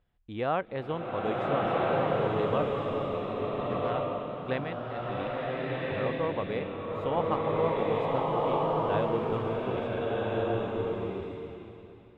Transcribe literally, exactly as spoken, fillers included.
ইয়াৰ এজন সদস্য আছিল লেবাৰ নেতা ক্লেমেণ্ট এটলি, ভাৰতৰ বাবে স্ব-শাসনৰ ব্যৱস্থাৰ প্ৰতি দায়বদ্ধ হৈ পৰিছিল।